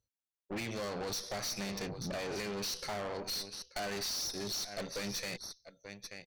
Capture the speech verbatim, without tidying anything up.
Weaver was fascinated by Lewis Carroll's Carroll's adventure.